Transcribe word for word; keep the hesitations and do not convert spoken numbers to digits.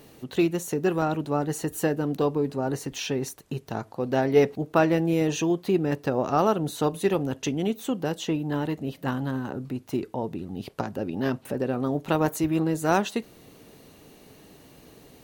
trideset, Drvaru dvadeset sedam, Doboju dvadeset šest i tako dalje. Upaljen je žuti meteo alarm s obzirom na činjenicu da će i narednih dana biti obilnih padavina. Federalna uprava civilne zaštite